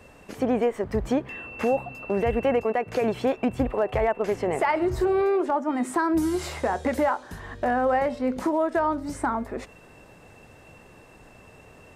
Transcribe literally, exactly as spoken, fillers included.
Utilisez cet outil pour vous ajouter des contacts qualifiés utiles pour votre carrière professionnelle. Salut tout le monde, aujourd'hui on est samedi, je suis à P P A. Euh, ouais, j'ai cours aujourd'hui, c'est un peu...